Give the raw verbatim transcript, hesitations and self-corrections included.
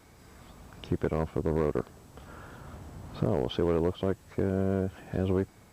keep it off of the rotor. So we'll see what it looks like uh, as we